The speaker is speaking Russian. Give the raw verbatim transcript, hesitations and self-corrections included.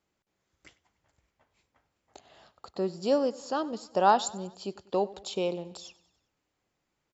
кто сделает самый страшный тик топ челлендж